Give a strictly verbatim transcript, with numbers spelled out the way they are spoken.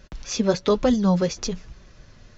севастополь новости